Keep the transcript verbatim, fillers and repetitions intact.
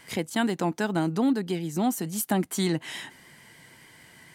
chrétiens détenteurs d'un don de guérison se distinguent-ils ?